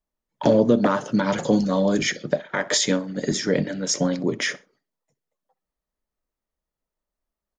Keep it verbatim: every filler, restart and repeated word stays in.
All the mathematical knowledge of Axiom is written in this language.